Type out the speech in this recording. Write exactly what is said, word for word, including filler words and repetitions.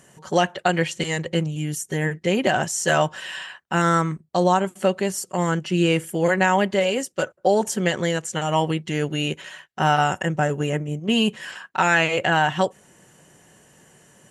collect, understand, and use their data. So um, a lot of focus on G A four nowadays, but ultimately that's not all we do. We, uh, and by we, I mean me, I uh, help